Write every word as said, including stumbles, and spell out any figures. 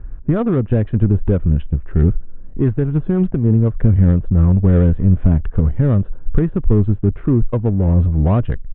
The other objection to this definition of truth is that it assumes the meaning of coherence noun, whereas in fact coherence presupposes the truth of the laws of logic.